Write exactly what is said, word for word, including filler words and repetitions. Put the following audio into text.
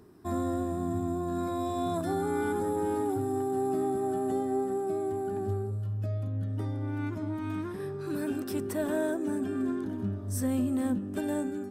Man ketaman Zaynab bilan